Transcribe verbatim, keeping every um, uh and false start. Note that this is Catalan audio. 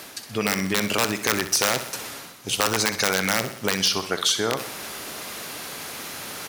d'un ambient radicalitzat es va desencadenar la insurrecció